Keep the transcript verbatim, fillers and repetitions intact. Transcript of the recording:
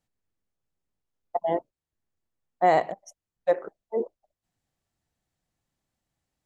Eh, eh, per questo-